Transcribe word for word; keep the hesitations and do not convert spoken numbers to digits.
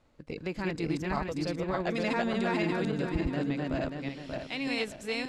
They, they kind of do these pop-ups everywhere. I mean, they haven't been doing it during the pandemic, but anyways,